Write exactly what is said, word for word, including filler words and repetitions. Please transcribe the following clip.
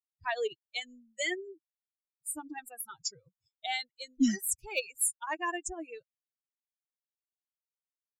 Kylie. And then sometimes that's not true. And in this case, I got to tell you,